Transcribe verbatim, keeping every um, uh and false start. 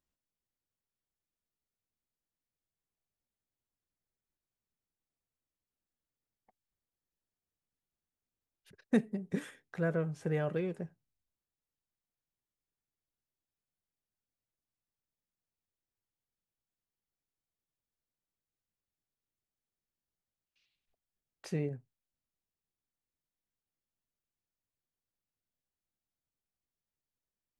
Claro, sería horrible. Sí,